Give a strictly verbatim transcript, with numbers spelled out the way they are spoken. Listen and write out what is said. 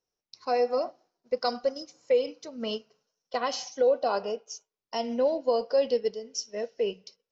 However, the company failed to make cash flow targets and no worker dividends were paid.